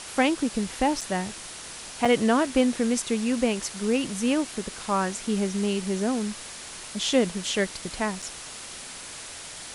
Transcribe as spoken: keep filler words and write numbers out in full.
frankly confess that, had it not been for Mister Ewbank's great zeal for the cause he has made his own, I should have shirked the task.